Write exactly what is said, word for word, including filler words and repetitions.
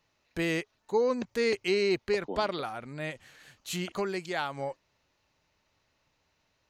Conte, e per Conte. parlarne ci colleghiamo